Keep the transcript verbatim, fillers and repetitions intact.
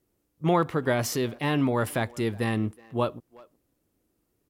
more progressive and more effective than what